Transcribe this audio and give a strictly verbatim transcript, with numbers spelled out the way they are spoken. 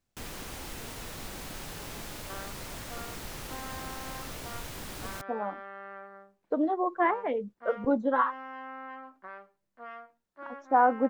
अच्छा, तुमने वो खाया है गुजरात? अच्छा,